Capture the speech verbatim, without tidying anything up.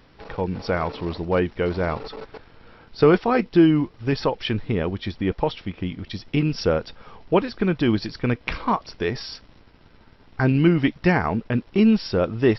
comes out, or as the wave goes out. So if I do this option here, which is the apostrophe key, which is insert, what it's going to do is it's going to cut this and move it down and insert this